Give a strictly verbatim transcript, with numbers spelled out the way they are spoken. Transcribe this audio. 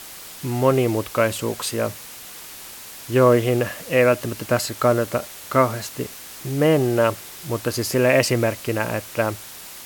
monimutkaisuuksia, joihin ei välttämättä tässä kannata kauheasti mennä, mutta siis sillä esimerkkinä, että